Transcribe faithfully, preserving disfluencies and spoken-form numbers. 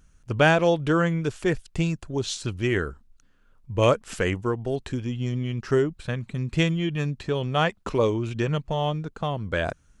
The battle during the fifteenth was severe, but favorable to the Union troops, and continued until night closed in upon the combat.